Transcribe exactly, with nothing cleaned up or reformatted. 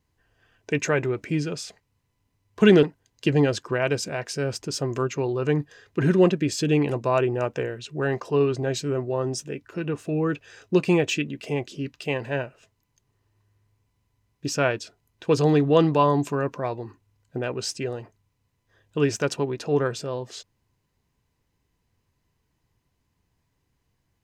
They tried to appease us, putting them, giving us gratis access to some virtual living, but who'd want to be sitting in a body not theirs, wearing clothes nicer than ones they could afford, looking at shit you can't keep, can't have. Besides, 'twas only one bomb for a problem, and that was stealing. At least that's what we told ourselves.